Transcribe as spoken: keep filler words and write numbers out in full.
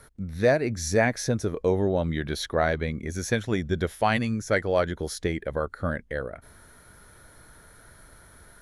That exact sense of overwhelm you're describing is essentially the defining psychological state of our current era.